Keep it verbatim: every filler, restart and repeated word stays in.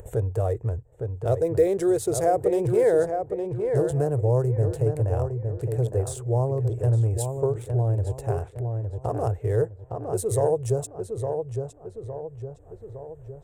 Indictment. Indictment. Nothing dangerous is Nothing happening dangerous here. Is happening here. Those men have already been taken out because they've swallowed the enemy's first line of attack. I'm not here. I'm not this is all just. This is all just. This is all just. This is all just.